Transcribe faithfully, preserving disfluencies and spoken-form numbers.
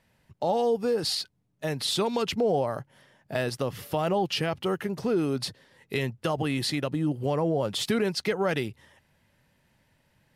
All this and so much more as the final chapter concludes in W C W one oh one. Students, get ready.